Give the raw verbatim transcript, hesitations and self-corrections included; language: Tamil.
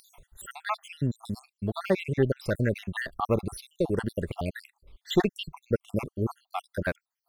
அவரது சொந்த உறவினர்களான ஷேக் குடும்பத்தினர் உணவு பார்த்தனர்.